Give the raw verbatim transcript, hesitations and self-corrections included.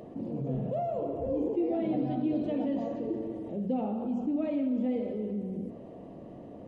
І співаємо тоді оце вже, да, і співаємо вже